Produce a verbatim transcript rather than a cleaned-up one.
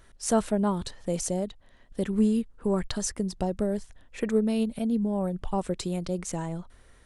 "Suffer not," they said, "that we, who are Tuscans by birth, should remain any more in poverty and exile."